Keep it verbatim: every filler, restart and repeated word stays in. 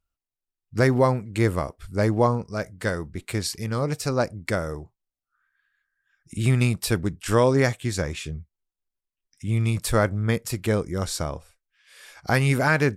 they won't give up. They won't let go, because in order to let go, you need to withdraw the accusation. You need to admit to guilt yourself. And you've added